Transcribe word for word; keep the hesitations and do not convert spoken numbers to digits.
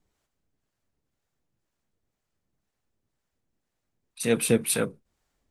Siap, siap, siap.